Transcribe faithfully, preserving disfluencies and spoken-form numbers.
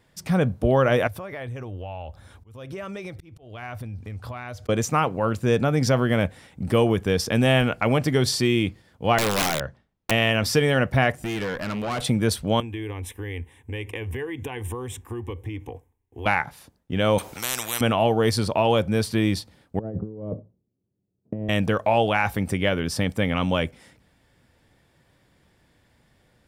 was kind of bored. I, I feel like I'd hit a wall with like, yeah, I'm making people laugh in, in class, but it's not worth it. Nothing's ever going to go with this. And then I went to go see Liar Liar. And I'm sitting there in a packed theater, and I'm watching this one dude on screen make a very diverse group of people laugh. You know, men, women, all races, all ethnicities, where I grew up. And they're all laughing together, the same thing. And I'm like,